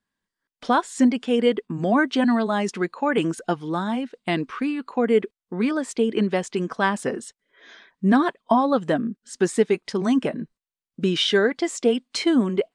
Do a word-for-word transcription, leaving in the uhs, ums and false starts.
Plus syndicated more generalized recordings of live and pre-recorded real estate investing classes, not all of them specific to Lincoln. Be sure to stay tuned